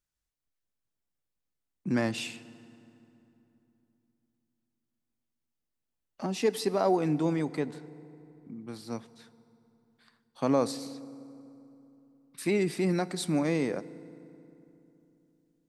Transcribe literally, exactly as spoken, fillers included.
ماشي. اه شيبسي بقى واندومي وكده. بالظبط. خلاص. في في هناك اسمه ايه؟